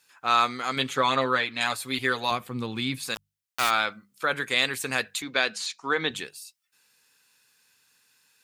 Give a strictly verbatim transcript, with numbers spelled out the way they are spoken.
Um, I'm in Toronto right now, so we hear a lot from the Leafs. And uh, Frederik Andersen had two bad scrimmages.